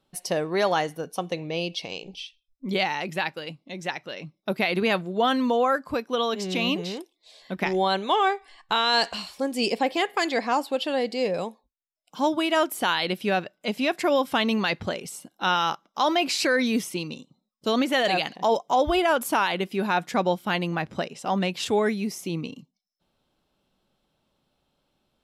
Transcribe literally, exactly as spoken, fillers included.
to realize that something may change. Yeah, exactly. Exactly. Okay. Do we have one more quick little exchange? Mm-hmm. Okay. One more. Uh, Lindsay, if I can't find your house, what should I do? I'll wait outside if you have if you have trouble finding my place. Uh, I'll make sure you see me. So let me say that okay. again. I'll I'll wait outside if you have trouble finding my place. I'll make sure you see me.